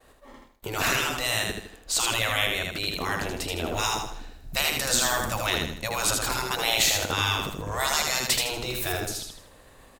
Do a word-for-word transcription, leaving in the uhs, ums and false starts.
You know, how did Saudi Arabia beat Argentina? Well, they deserved the win. It was a combination of really good team defense